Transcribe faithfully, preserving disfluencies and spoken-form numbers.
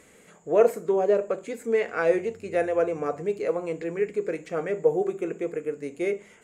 वर्ष दो हज़ार पच्चीस में आयोजित की जाने वाली माध्यमिक एवं इंटरमीडिएट की परीक्षा में बहुविकल्पीय प्रकृति के